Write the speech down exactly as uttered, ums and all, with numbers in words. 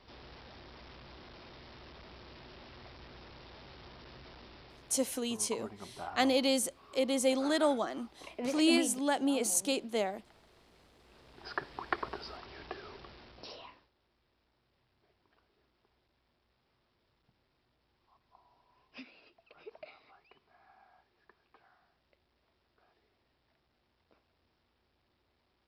To flee to, and it is it is a little one. Please let me escape there. We can put this on YouTube. Yeah.